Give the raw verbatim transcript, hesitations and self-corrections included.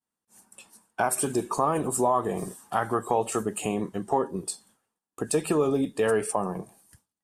After the decline of logging, agriculture became important, particularly dairy farming.